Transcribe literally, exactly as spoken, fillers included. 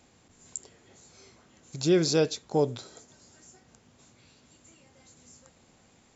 где взять код